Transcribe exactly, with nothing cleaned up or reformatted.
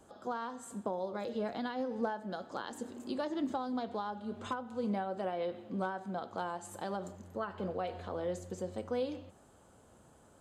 glass bowl right here, and I love milk glass. If you guys have been following my blog, you probably know that I love milk glass. I love black and white colors specifically.